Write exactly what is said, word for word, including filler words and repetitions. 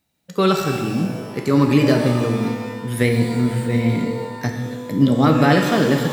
את כל החגים, את יום הגלידה הבינלאומי, ונורא בא לך ללכת